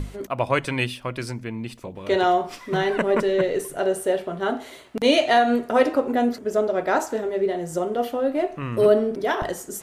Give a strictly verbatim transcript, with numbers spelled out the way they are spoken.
Aber heute nicht. Heute sind wir nicht vorbereitet. Genau. Nein, heute ist alles sehr spontan. Nee, ähm, heute kommt ein ganz besonderer Gast. Wir haben ja wieder eine Sonderfolge. Mhm. Und ja, es ist